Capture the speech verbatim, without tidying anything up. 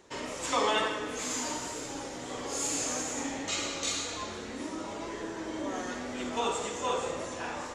Let's go, Ryan. Keep close, keep close.